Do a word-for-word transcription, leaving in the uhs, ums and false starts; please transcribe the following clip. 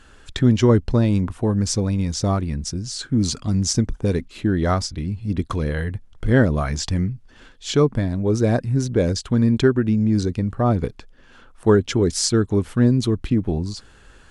to enjoy playing before miscellaneous audiences whose unsympathetic curiosity, he declared, paralyzed him, Chopin was at his best when interpreting music in private, for a choice circle of friends or pupils.